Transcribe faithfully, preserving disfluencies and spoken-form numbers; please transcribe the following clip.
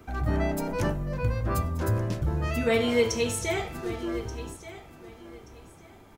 You ready to taste it? Ready to taste it?